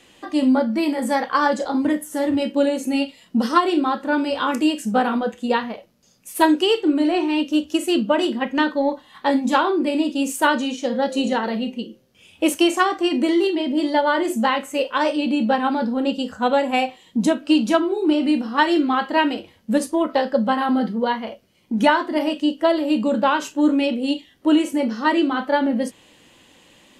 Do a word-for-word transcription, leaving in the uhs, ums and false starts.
के मद्देनजर आज अमृतसर में पुलिस ने भारी मात्रा में आरडीएक्स बरामद किया है। संकेत मिले हैं कि किसी बड़ी घटना को अंजाम देने की साजिश रची जा रही थी। इसके साथ ही दिल्ली में भी लवारिस बैग से आईईडी बरामद होने की खबर है, जबकि जम्मू में भी भारी मात्रा में विस्फोटक बरामद हुआ है। ज्ञात रहे कि कल ही गुरदासपुर में भी पुलिस ने भारी मात्रा में